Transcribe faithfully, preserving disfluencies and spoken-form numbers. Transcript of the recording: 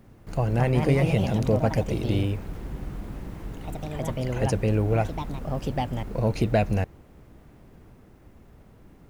ก่อนหน้านี้ก็ยังเห็นทำตัวปกติดีใครจะไปรู้ใครจะไปรู้ล่ะเขาคิดแบบนั้นเขาคิดแบบนั้น